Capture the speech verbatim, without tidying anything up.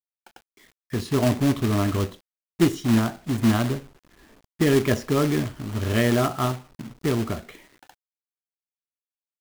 Elle se rencontre dans la grotte Pesina iznad, Perukaskog, Vrela à Perukak.